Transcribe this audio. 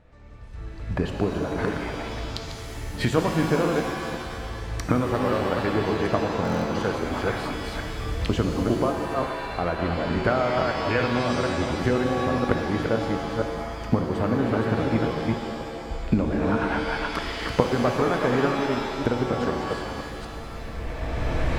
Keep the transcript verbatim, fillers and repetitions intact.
Después la guerra. Si somos sinceros, no nos acordamos de aquello porque estamos con el proceso de sexos. Pues se nos ocupa a la generalidad, al gobierno, a las instituciones, a los periodistas y... Bueno, pues al menos en este partido sí, no me da nada. Porque en Barcelona cayeron trece personas.